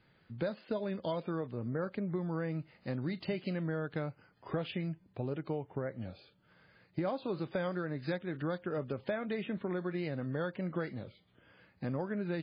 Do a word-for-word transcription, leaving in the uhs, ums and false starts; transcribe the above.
best-selling author of The American Boomerang and Retaking America, Crushing Political Correctness. He also is the founder and executive director of the Foundation for Liberty and American Greatness, an organization